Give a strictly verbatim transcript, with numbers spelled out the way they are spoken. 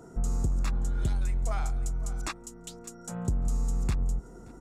Lollipop.